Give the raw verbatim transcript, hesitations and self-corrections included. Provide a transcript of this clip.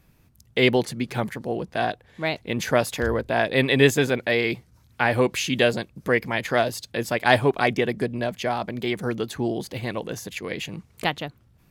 able to be comfortable with that, right? And trust her with that. And, and this isn't a, I hope she doesn't break my trust. It's like, I hope I did a good enough job and gave her the tools to handle this situation. Gotcha.